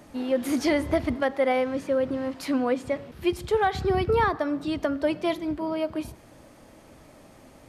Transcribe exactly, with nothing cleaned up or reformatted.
І от через те під батареями сьогодні ми вчимося. Від вчорашнього дня, там ті, там той тиждень було якось